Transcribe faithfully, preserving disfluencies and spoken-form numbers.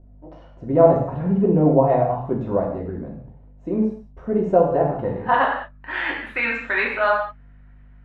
To be honest, I don't even know why I offered to write the agreement. Seems pretty self-deprecating. Seems pretty self...